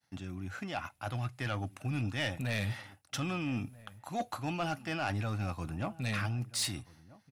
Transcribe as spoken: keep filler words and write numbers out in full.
이제 우리 흔히 아동 학대라고 보는데 네. 저는 꼭 그것만 학대는 아니라고 생각하거든요. 네. 방치,